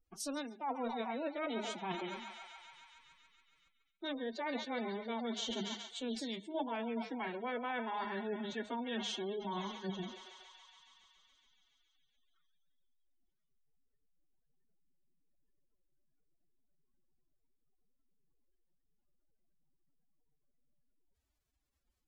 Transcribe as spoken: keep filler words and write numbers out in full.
吃饭你报复一下，因为家里吃饭的。那个家里吃饭你们一般会吃什么？是自己做吗？还是去买的外卖吗？还是一些方便食物吗？还是？